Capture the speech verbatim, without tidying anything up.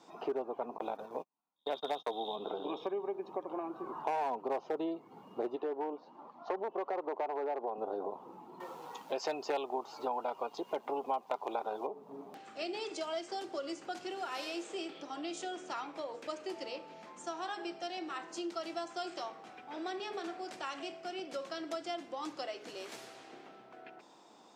क्षीर दुकान खोला रहा या सब बंद रहे। ग्रोसरी ऊपर किछ कटकणा अछि? हां ग्रोसरी वेजिटेबल्स सब प्रकार दुकान बाजार बंद रहइबो। एसेंशियल गुड्स जोगुडा अछि पेट्रोल पंपटा खोला रहइबो। एने जलेश्वर पुलिस पक्षरु आईआईसी धनेश्वर साउंक उपस्थित रे शहर भितरे मार्चिंग करबा सहित अमानिया मानको टार्गेट करी दुकान बाजार बंद कराइथिले।